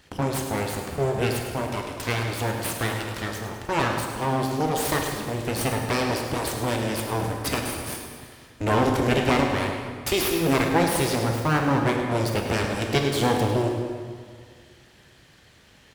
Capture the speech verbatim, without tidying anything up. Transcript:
Police force, the pool is point at the towns on the Spanish National Parks, owns little sections where you consider Bama's best win is over Texas. No, the committee got it right. T C U had a great season with five more ranked wins than Bama and didn't deserve the lead.